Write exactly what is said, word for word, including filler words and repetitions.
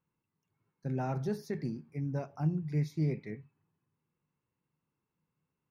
The largest city in the unglaciated